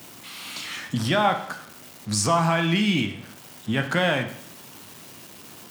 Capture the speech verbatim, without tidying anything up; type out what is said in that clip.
Як взагалі, яке